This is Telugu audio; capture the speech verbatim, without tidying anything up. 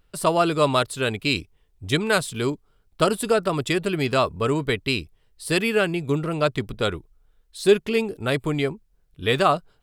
సవాలుగా మార్చడానికి జిమ్నాస్టులు తరచుగా తమ చేతుల మీద బరువు పెట్టి శరీరాన్ని గుండ్రంగా తిప్పుతారు, సిర్క్లింగ్ నైపుణ్యం లేదా